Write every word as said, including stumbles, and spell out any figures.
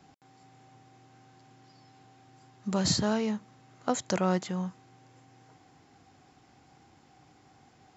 босая авторадио